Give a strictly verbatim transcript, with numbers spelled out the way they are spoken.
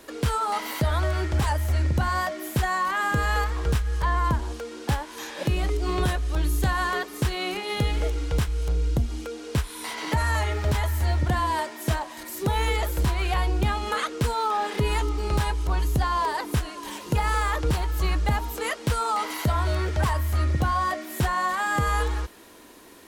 Должен просыпаться, а, а, ритмы пульсаций. Дай мне собраться, в смысле я не могу. Ритмы пульсаций, я для тебя в цвету. Сон просыпаться.